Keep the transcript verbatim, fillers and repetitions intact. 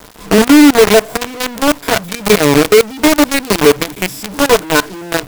Domingo di accoglimento video e vi devo venire perché si torna in